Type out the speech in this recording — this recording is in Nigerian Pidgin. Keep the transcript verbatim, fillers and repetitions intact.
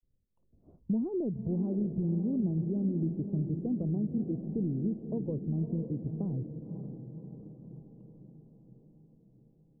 Muhammad Buhari bin rule Nigerian military from December nineteen eighty-three reach August nineteen eighty-five.